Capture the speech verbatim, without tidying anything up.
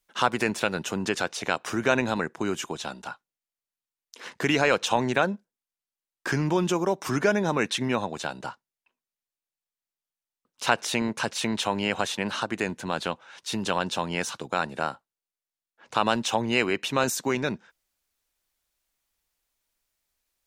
하비덴트라는 존재 자체가 불가능함을 보여주고자 한다. 그리하여 정의란 근본적으로 불가능함을 증명하고자 한다. 차칭 타칭 정의의 화신인 하비덴트마저 진정한 정의의 사도가 아니라 다만 정의의 외피만 쓰고 있는